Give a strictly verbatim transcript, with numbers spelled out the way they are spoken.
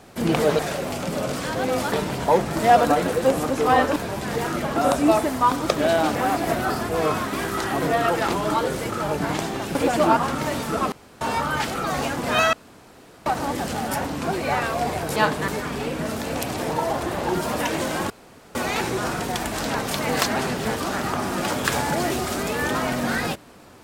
Ja, aber das, das, das war ja das. Das süße Mango. Ja, ja. Ja, ja, alles lecker. Ja.